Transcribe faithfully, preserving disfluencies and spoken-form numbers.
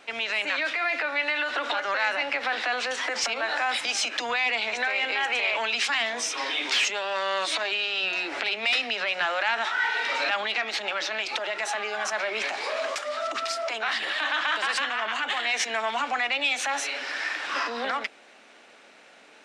Mi reina. Sí, yo que me comí en el otro cuarto adorada. Dicen que falta el respeto sí, a la casa. Y si tú eres este, no este, OnlyFans, yo soy Playmate, mi reina dorada. La única Miss Universo en la historia que ha salido en esa revista. Ups, thank you. Entonces si nos vamos a poner, si nos vamos a poner en esas, ¿no?